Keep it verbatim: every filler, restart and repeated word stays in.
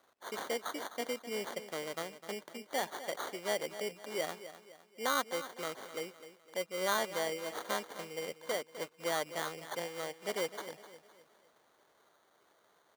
She said she studied music a little, and confessed that she read a good deal. Novels mostly, but the library was constantly equipped with well-bound general literature.